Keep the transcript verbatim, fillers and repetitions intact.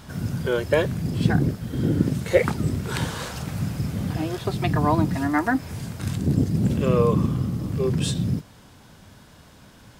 You like that? Sure. Okay. Okay, you were supposed to make a rolling pin, remember? Oh, oops.